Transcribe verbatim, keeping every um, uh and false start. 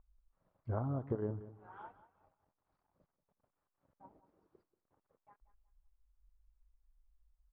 Ah, qué bien.